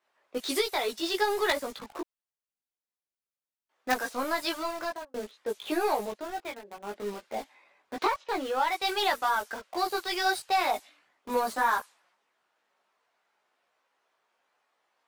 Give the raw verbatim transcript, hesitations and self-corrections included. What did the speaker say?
で、気づいたらいちじかんぐらいその特なんかそんな自分が多分きっと機能を求めてるんだなと思って。まあ、確かに言われてみれば、学校卒業して、もうさ、